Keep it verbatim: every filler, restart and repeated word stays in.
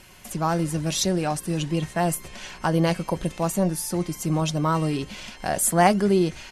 festivali završili, ostao još Beer Fest, ali nekako pretpostavljam da su se utisci možda malo i uh, slegli.